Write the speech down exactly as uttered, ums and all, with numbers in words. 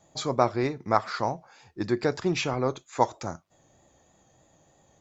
François Barré, marchand, et de Catherine Charlotte Fortin.